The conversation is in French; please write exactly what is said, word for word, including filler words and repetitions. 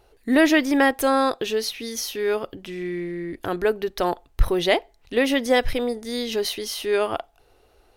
Le jeudi matin, je suis sur du... un bloc de temps projet. Le jeudi après-midi, je suis sur